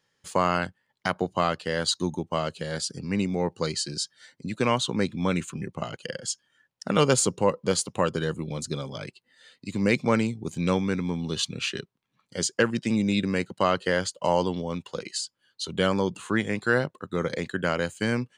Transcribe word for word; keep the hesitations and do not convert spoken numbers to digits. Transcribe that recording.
Spotify, Apple Podcasts, Google Podcasts, and many more places. And you can also make money from your podcast. I know that's the part that's the part that everyone's going to like. You can make money with no minimum listenership. That's everything you need to make a podcast all in one place. So download the free Anchor app or go to anchor dot f m